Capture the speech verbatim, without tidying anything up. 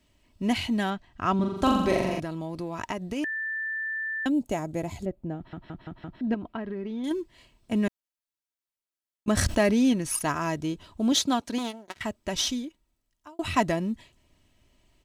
نحن عم نطبق هذا الموضوع، قد ايه نستمتع برحلتنا، مقررين انه مختارين السعادة ومش ناطرين حتى شيء او حدا